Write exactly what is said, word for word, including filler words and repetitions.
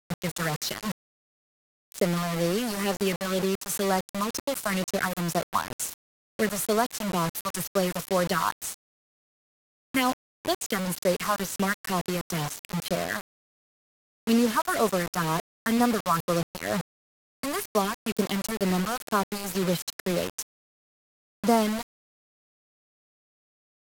direction. Similarly, you have the ability to select multiple furniture items at once, where the selection box will display the four dots. Now, let's demonstrate how to smart copy a desk and chair. When you hover over a dot, a number block will appear. In this block, you can enter the number of copies you wish to create. Then,